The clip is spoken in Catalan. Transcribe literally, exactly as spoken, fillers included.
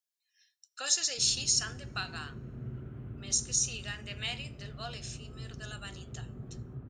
Coses així s'han de pagar, més que siga en demèrit del vol efímer de la vanitat.